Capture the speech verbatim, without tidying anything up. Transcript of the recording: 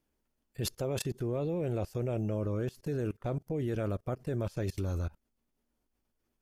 Estaba situado en la zona noroeste del campo y era la parte más aislada.